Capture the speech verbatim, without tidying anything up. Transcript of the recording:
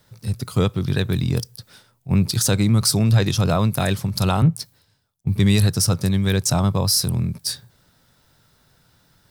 hat der Körper wie rebelliert. Und ich sage immer, Gesundheit ist halt auch ein Teil vom Talent. Und bei mir hat das halt dann nicht mehr zusammenpassen. Und